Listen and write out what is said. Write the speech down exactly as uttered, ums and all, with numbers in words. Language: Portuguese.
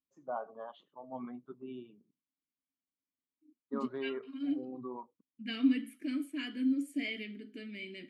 cidade, né? Acho que foi um momento de eu de ver o mundo... Dar uma descansada no cérebro também, né?